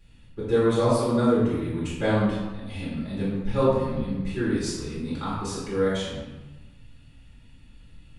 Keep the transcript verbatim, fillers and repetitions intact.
But there was also another duty which bound him and impelled him imperiously in the opposite direction.